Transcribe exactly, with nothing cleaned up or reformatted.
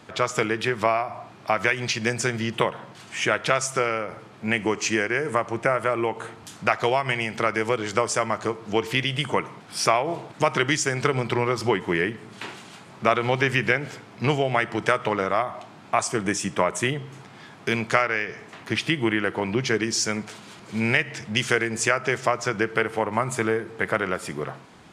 Această lege va avea incidență în viitor și această negociere va putea avea loc dacă oamenii într-adevăr își dau seama că vor fi ridicoli sau va trebui să intrăm într-un război cu ei, dar în mod evident nu vom mai putea tolera astfel de situații în care câștigurile conducerii sunt net diferențiate față de performanțele pe care le asigură.